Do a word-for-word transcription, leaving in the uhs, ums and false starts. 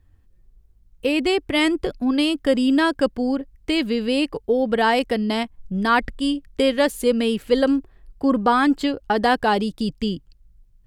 एह्‌दे परैंत्त उ'नें करीना कपूर ते विवेक ओबराय कन्नै नाटकी ते रहस्यमयी फिल्म 'कुर्बान' च अदाकारी कीती।